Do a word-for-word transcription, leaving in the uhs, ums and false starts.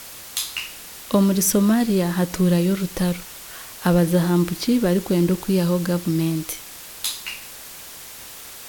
Omuri Somalia haturayo rutaro abazahambuki bari kwenda kwiyaho government.